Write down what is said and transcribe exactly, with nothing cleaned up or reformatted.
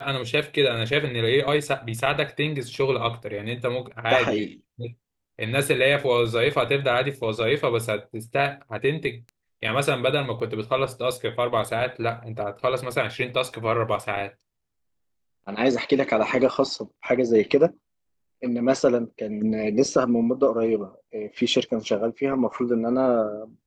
انا مش شايف كده، انا شايف ان الاي اي بيساعدك تنجز شغل اكتر. يعني انت ممكن ده عادي حقيقي. الناس اللي هي في وظائفها هتفضل عادي في وظائفها، بس هتست... هتنتج. يعني مثلا بدل ما كنت بتخلص تاسك في اربع ساعات، لا انت هتخلص مثلا عشرين تاسك في اربع ساعات. انا عايز احكي لك على حاجه خاصه بحاجه زي كده. ان مثلا كان لسه من مده قريبه، آه، في شركه انا شغال فيها، المفروض ان انا